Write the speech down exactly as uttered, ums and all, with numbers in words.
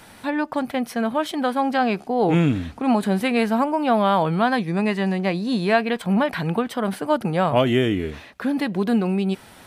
한류 콘텐츠는 훨씬 더 성장했고 음. 그리고 뭐 전 세계에서 한국 영화 얼마나 유명해졌느냐 이 이야기를 정말 단골처럼 쓰거든요. 아, 예, 예. 그런데 모든 농민이